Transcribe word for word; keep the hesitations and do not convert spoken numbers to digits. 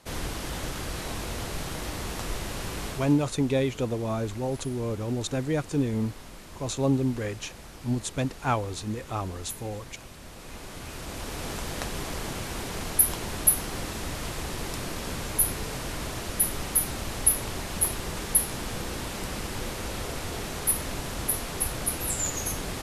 When not engaged otherwise, Walter rode almost every afternoon across London Bridge and would spend hours in the armourer's forge.